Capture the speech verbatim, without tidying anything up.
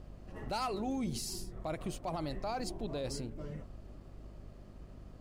dar luz para que os parlamentares pudessem